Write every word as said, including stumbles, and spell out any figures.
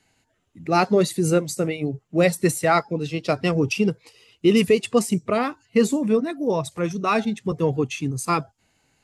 Lá nós fizemos também o, o S D C A, quando a gente já tem a rotina. Ele veio, tipo assim, para resolver o negócio, para ajudar a gente a manter uma rotina, sabe?